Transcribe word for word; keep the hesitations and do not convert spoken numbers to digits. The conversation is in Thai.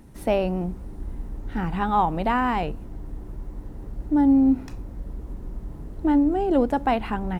เซ็งหาทางออกไม่ได้มันมันไม่รู้จะไปทางไหน